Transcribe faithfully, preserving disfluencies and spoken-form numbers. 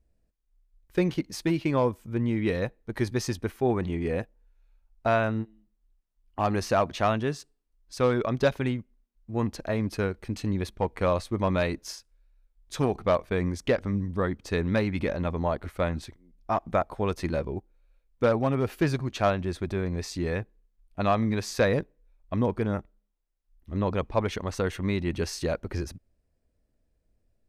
Think, speaking of the new year, because this is before the new year, um, I'm going to set out the challenges. So I'm definitely want to aim to continue this podcast with my mates, talk about things, get them roped in, maybe get another microphone to up that quality level. But one of the physical challenges we're doing this year, and I'm going to say it, I'm not going to, I'm not going to publish it on my social media just yet because it's